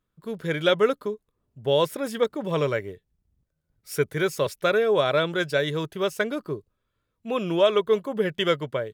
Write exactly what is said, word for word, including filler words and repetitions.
କୁ ଫେରିଲା ବେଳକୁ ବସ୍‌ରେ ଯିବାକୁ ଭଲ ଲାଗେ । ସେଥିରେ ଶସ୍ତାରେ ଆଉ ଆରାମରେ ଯାଇ ହେଉଥିବା ସାଙ୍ଗକୁ ମୁଁ ନୂଆ ଲୋକଙ୍କୁ ଭେଟିବାକୁ ପାଏ ।